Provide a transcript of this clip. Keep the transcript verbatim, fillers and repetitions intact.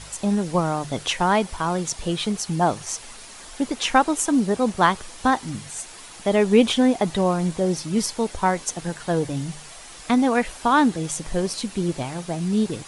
in the world that tried Polly's patience most were the troublesome little black buttons that originally adorned those useful parts of her clothing, and that were fondly supposed to be there when needed.